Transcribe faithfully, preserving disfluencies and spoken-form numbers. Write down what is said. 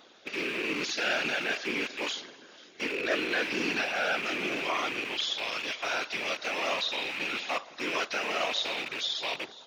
الإنسان لفي خسر إلا الذين آمنوا وعملوا الصالحات وتواصوا بالحق وتواصوا بالصبر.